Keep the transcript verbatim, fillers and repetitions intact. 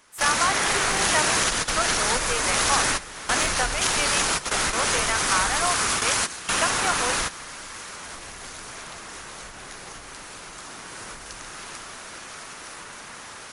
સામાન્ય રીતે તમે ઈચ્છો છો તે રેકોર્ડ અને તમે જેને ઈચ્છો છો તેના કારણો વિશે શક્ય હોય